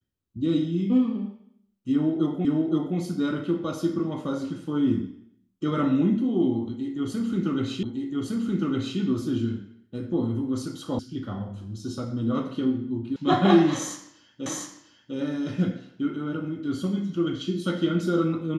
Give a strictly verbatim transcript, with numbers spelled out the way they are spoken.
E aí Uhum. eu eu eu eu considero que eu passei por uma fase que foi eu era muito e eu sempre fui introvertido e eu sempre fui introvertido, ou seja, eh, pô, eu vou ser psicólogo, explicar, óbvio, você sabe melhor do que eu o que mas, eh, eu eu era muito eu sou muito introvertido, só que antes eu era eu